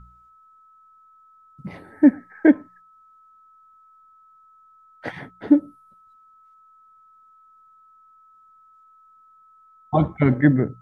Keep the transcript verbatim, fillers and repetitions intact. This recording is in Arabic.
فكر كده.